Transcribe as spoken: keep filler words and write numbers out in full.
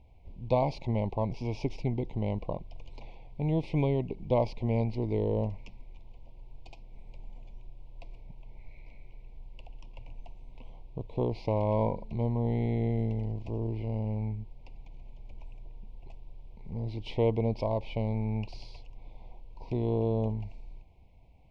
DOS command prompt. This is a sixteen bit command prompt. And your familiar DOS commands are there. Recursal, memory, version. There's a trib and its options. Clear.